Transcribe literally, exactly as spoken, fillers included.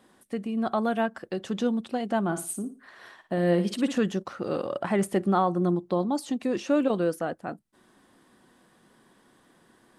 istediğini alarak e, çocuğu mutlu edemezsin. E, hiçbir çocuk e, her istediğini aldığında mutlu olmaz. Çünkü şöyle oluyor zaten.